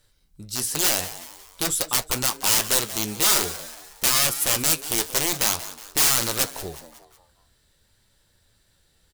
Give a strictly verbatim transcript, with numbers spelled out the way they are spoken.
जिसलै तुस अपना आदर दिंदे हो तां समें खेतरें दा ध्यान रखो।